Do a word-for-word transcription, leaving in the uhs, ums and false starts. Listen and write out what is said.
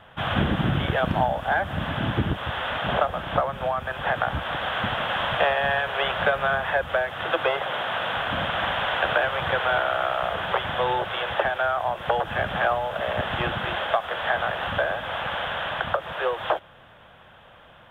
D M O S seven seven one antenna. And we're gonna head back to the base. And then we're gonna remove the antenna on both handheld and use the stock antenna instead. But still